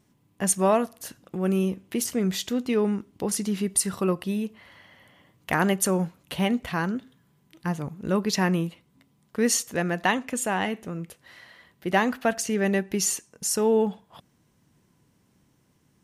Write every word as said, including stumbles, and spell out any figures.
Ein Wort, das ich bis zu meinem Studium positive Psychologie gar nicht so kennt habe. Also logisch habe ich gewusst, wenn man Danke sagt und bin dankbar gewesen, wenn etwas so